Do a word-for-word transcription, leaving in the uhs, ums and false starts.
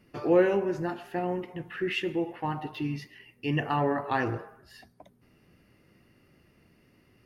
Oil was not found in appreciable quantities in our islands.